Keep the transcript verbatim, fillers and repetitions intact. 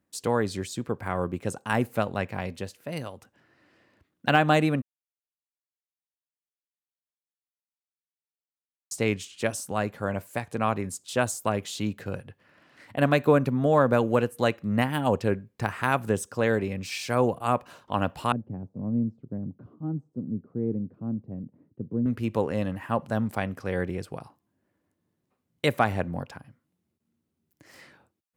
story is your superpower because I felt like I had just failed. And I might even stage just like her and affect an audience just like she could. And I might go into more about what it's like now to, to have this clarity and show up on a podcast and on Instagram, constantly creating content to bring people in and help them find clarity as well, if I had more time.